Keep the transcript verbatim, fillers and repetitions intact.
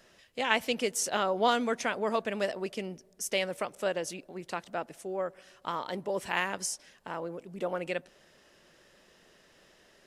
Yeah, I think it's uh, one we're trying. We're hoping we can stay on the front foot, as we've talked about before, uh, in both halves. Uh, we we don't want to get a